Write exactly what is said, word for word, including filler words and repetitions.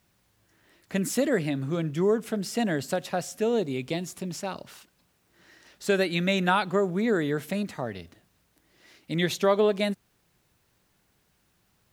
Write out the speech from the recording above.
Consider him who endured from sinners such hostility against himself, so that you may not grow weary or faint-hearted. In your struggle against